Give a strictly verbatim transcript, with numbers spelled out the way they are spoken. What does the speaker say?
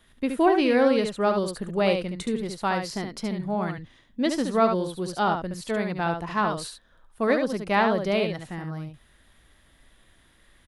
Before the earliest Ruggles could wake and toot his five-cent tin horn, Missus Ruggles was up and stirring about the house, for it was a gala day in the family.